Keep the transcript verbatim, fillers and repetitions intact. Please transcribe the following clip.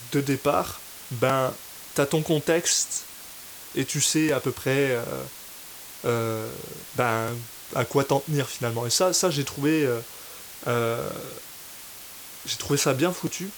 de départ, ben, t'as ton contexte et tu sais à peu près euh, euh, ben, à quoi t'en tenir finalement. Et ça, ça j'ai trouvé, euh, euh, j'ai trouvé ça bien foutu.